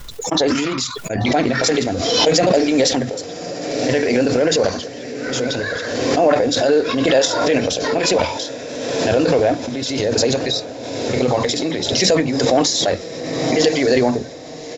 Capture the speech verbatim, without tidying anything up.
font size usually is uh, defined in a percentage manner. For example, I'll give it as one hundred percent. Let it run the program. Let's see what happens. It's showing us one hundred percent. Now what happens? I'll make it as three hundred percent. Now let's see what happens. When I run the program, you see here the size of this particular context is increased. This is how you give the font style. It is up to you whether you want to